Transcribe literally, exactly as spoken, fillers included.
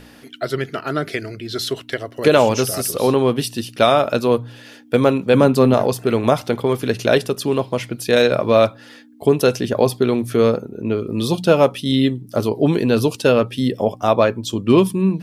Also mit einer Anerkennung dieses Suchttherapeutischen Genau, das Status. Ist auch nochmal wichtig, klar. Also wenn man wenn man so eine Ausbildung macht, dann kommen wir vielleicht gleich dazu nochmal speziell, aber grundsätzlich Ausbildung für eine, eine Suchttherapie, also um in der Suchttherapie auch arbeiten zu dürfen,